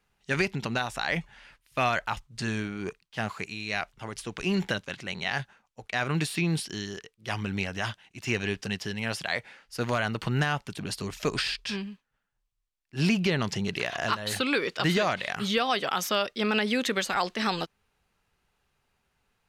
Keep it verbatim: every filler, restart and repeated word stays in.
Jag vet inte om det är så här, för att du kanske är, har varit stor på internet väldigt länge, och även om det syns i gammelmedia, i tv-rutan, i tidningar och sådär, så var det ändå på nätet du blev stor först. Mm. Ligger det någonting i det? Eller? Absolut. Det absolut. Gör det? Ja, ja. Alltså, jag menar, YouTubers har alltid hamnat